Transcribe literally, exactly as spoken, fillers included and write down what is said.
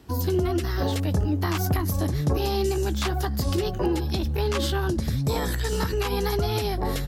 In den Arschbecken, das kannst du wie eine Mutsche verknicken. Ich bin schon jahrelang in der Nähe